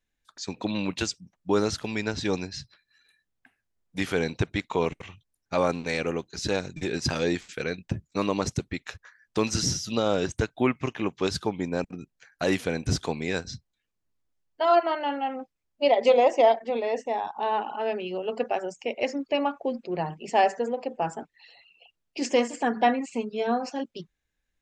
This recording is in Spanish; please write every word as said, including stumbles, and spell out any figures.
Son como muchas buenas combinaciones, diferente picor, habanero, lo que sea, di- sabe diferente, no nomás te pica. Entonces es una, está cool porque lo puedes combinar a diferentes comidas. No, no, no, no, no. Mira, yo le decía, yo le decía a, a mi amigo, lo que pasa es que es un tema cultural. ¿Y sabes qué es lo que pasa? Que ustedes están tan enseñados al picar.